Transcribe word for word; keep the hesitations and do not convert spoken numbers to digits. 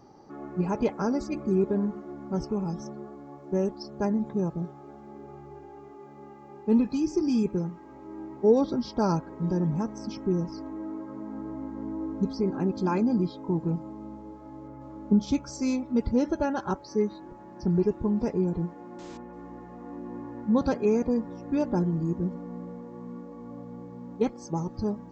Die hat dir alles gegeben, was du hast, selbst deinen Körper. Wenn du diese Liebe groß und stark in deinem Herzen spürst, gib sie in eine kleine Lichtkugel und schick sie mit Hilfe deiner Absicht zum Mittelpunkt der Erde. Mutter Erde spürt deine Liebe. Jetzt warte